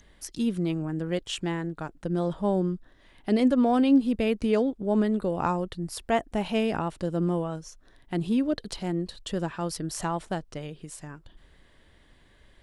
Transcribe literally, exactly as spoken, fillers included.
It was evening when the rich man got the mill home, and in the morning he bade the old woman go out and spread the hay after the mowers, and he would attend to the house himself that day, he said.